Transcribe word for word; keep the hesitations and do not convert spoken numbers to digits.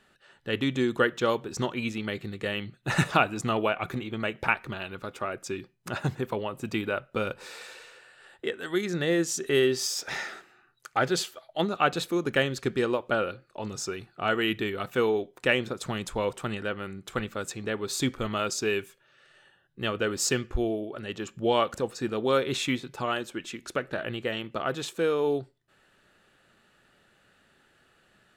They do do a great job. It's not easy making the game. There's no way I couldn't even make Pac-Man if I tried to, if I wanted to do that. But yeah, the reason is, is I just on the, I just feel the games could be a lot better. Honestly, I really do. I feel games like twenty twelve, twenty eleven, twenty thirteen, they were super immersive. You know, they were simple and they just worked. Obviously, there were issues at times, which you expect at any game. But I just feel